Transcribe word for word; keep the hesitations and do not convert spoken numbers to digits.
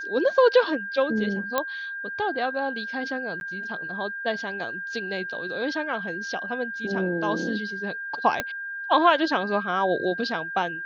我那时候就很纠结，嗯、想说我到底要不要离开香港机场，然后在香港境内走一走，因为香港很小，他们机场到市区其实很快。嗯、我后来就想说，哈，我我不想办